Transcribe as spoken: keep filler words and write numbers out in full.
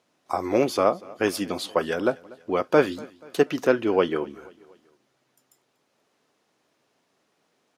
À Monza, résidence royale, ou à Pavie, capitale du royaume.